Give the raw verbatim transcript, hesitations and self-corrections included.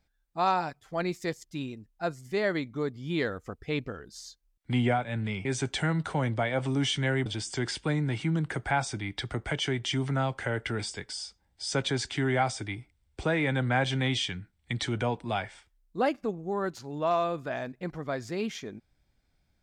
Ah, twenty fifteen, a very good year for papers. Nyatny is a term coined by evolutionaryists to explain the human capacity to perpetuate juvenile characteristics, such as curiosity, play, and imagination, into adult life. Like the words love and improvisation.